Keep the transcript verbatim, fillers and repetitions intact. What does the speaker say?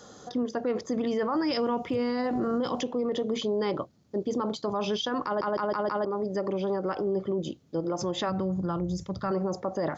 takim, że tak powiem, w cywilizowanej Europie my oczekujemy czegoś innego. Ten pies ma być towarzyszem, ale, ale, ale, ale, ale stanowić zagrożenia dla innych ludzi, do, dla sąsiadów, dla ludzi spotkanych na spacerach.